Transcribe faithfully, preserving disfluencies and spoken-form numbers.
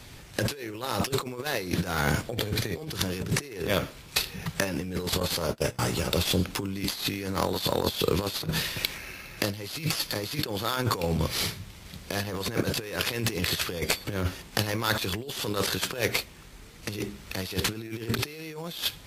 En twee uur later komen wij daar om te, om te gaan repeteren. Ja. En inmiddels was daar, ah ja, daar stond politie en alles, alles was. En hij ziet, hij ziet ons aankomen. En hij was net met twee agenten in gesprek. Ja. En hij maakt zich los van dat gesprek. En hij zegt, willen jullie repeteren jongens?